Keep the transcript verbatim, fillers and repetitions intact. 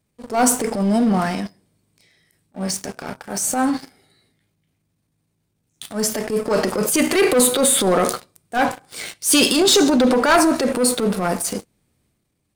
Пластику немає. Ось така краса. Ось такий котик. Оці три по сто сорок. Так? Всі інші буду показувати по сто двадцять.